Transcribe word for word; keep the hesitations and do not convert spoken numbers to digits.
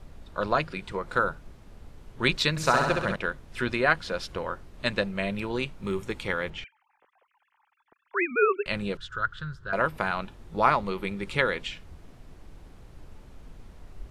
are likely to occur. Reach inside the printer through the access door and then manually move the carriage. Any obstructions that are found while moving the carriage.